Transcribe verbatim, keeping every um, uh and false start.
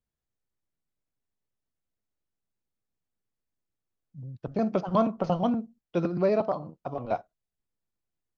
Tapi kan pesangon, pesangon tetap dibayar apa apa enggak?